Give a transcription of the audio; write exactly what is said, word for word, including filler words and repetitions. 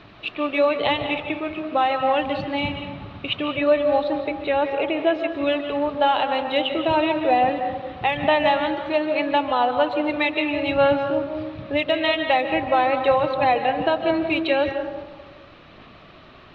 Studios and distributed by Walt Disney Studios Motion Pictures. It is the sequel to The Avengers twenty twelve and the eleventh film in the Marvel Cinematic Universe. Written and directed by Joss Whedon, the film features